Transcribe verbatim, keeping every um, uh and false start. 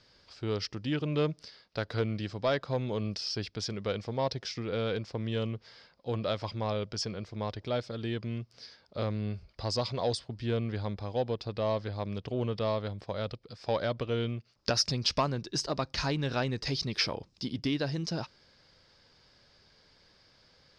für Studierende. Da können die vorbeikommen und sich ein bisschen über Informatik äh, informieren und einfach mal ein bisschen Informatik live erleben, ein ähm, paar Sachen ausprobieren. Wir haben ein paar Roboter da, wir haben eine Drohne da, wir haben V R-Brillen. Das klingt spannend, ist aber keine reine Technikshow. Die Idee dahinter